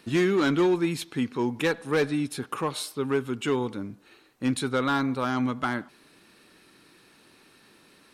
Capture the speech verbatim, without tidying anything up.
You and all these people get ready to cross the river Jordan into the land I am about